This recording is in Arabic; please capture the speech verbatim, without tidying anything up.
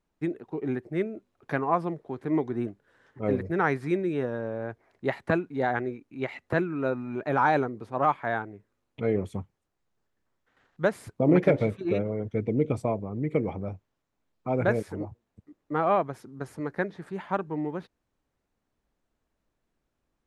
الاثنين كانوا اعظم قوتين موجودين. ايوه. الاثنين عايزين ي- يحتل يعني يحتلوا العالم بصراحة يعني. ايوه صح. بس ما امريكا كانش كانت فيه ايه. كانت امريكا صعبه، امريكا لوحدها قاعده هي بس لوحدها. ما اه بس بس ما كانش فيه حرب مباشرة